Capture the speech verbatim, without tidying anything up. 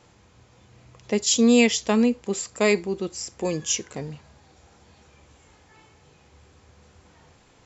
точнее штаны пускай будут с пончиками